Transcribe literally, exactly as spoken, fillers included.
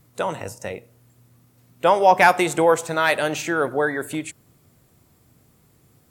Don't hesitate. Don't walk out these doors tonight unsure of where your future